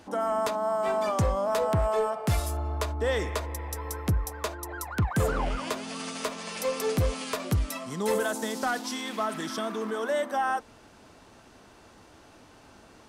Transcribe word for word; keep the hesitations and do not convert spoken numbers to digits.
Hey. Inúmeras tentativas deixando meu legado.